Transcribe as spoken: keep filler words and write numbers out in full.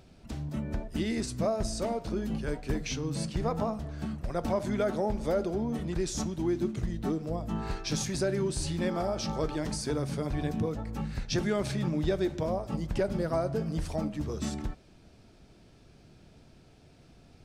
Il se passe un truc, il y a quelque chose qui va pas. On n'a pas vu la grande vadrouille, ni les Soudoués depuis deux mois. Je suis allé au cinéma, je crois bien que c'est la fin d'une époque. J'ai vu un film où il n'y avait pas ni Cadmerade, ni Franck Dubosc.